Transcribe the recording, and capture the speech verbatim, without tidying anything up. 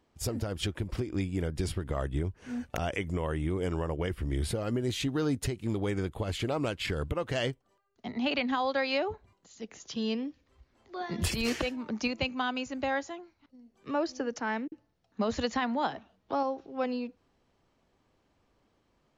Sometimes she'll completely, you know, disregard you, uh, ignore you, and run away from you. So, I mean, is she really taking the weight of the question? I'm not sure, but okay. And Hayden, how old are you? sixteen. Do you think Do you think mommy's embarrassing? Most of the time. Most of the time what? Well, when you